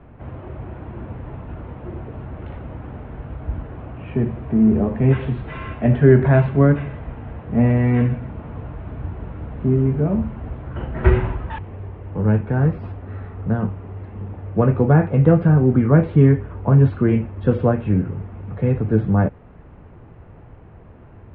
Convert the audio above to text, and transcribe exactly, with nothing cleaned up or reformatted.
Should be okay. Just enter your password, and here you go. Alright guys, now want to go back, and Delta will be right here on your screen just like usual. Okay, so this is my